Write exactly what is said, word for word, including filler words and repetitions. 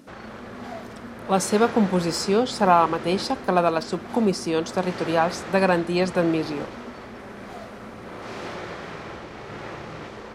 La seva composició serà la mateixa que la de les subcomissions territorials de garanties d'admissió.